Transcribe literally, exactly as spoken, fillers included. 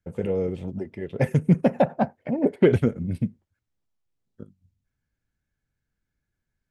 Pero de, de que... Perdón.